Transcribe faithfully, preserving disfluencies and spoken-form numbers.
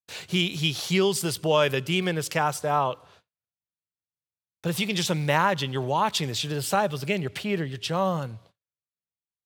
He, he heals this boy. The demon is cast out. But if you can just imagine, you're watching this, you're the disciples. Again, you're Peter, you're John.